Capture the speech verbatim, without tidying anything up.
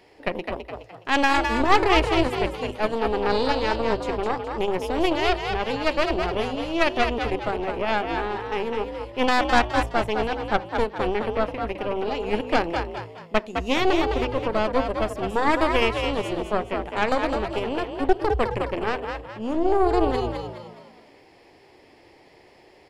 கிடைக்கும். ஆனால் moderation best, அது நம்ம நல்லா ஞாபகம் வச்சுக்கணும். நீங்கள் சொன்னீங்க நிறைய பேர் நிறைய டைம் குடிப்பாங்க. யார் ஏன்னா ப்ராக்டிஸ் பார்த்தீங்கன்னா பத்து பன்னெண்டு காஃபி குடிக்கிறவங்களாம் இருக்காங்க. பட் ஏன் நம்ம குடிக்கக்கூடாது? Because moderation is important. அளவு நமக்கு என்ன கொடுக்கப்பட்டிருக்குன்னா முந்நூறு மில்லி